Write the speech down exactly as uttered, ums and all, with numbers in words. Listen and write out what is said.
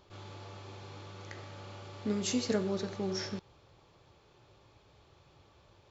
научись работать лучше